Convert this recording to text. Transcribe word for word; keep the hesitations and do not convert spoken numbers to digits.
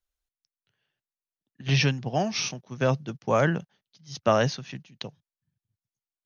Les jeunes branches sont couvertes de poils qui disparaissent au fil du temps.